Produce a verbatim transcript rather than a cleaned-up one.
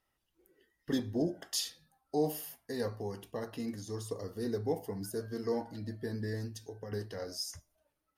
Pre-booked off-airport parking is also available from several independent operators.